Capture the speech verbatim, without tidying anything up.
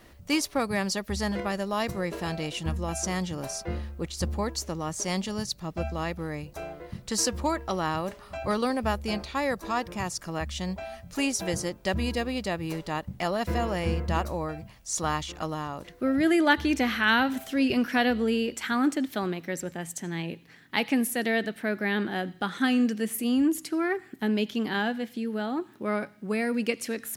These programs are presented by the Library Foundation of Los Angeles, which supports the Los Angeles Public Library. To support Aloud or learn about the entire podcast collection, please visit w w w dot l f l a dot org slash aloud. We're really lucky to have three incredibly talented filmmakers with us tonight. I consider the program a behind-the-scenes tour, a making of, if you will, where, where we get to explore